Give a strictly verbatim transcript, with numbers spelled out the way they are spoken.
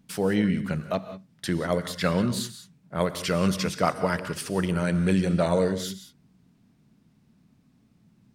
for you. You can up to Alex Jones. Alex Jones just got whacked with forty-nine million dollars